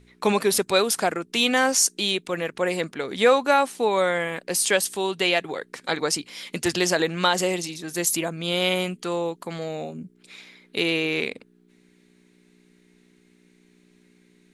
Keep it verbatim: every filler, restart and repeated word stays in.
Como que usted puede buscar rutinas y poner, por ejemplo, yoga for a stressful day at work, algo así. Entonces le salen más ejercicios de estiramiento, como... eh,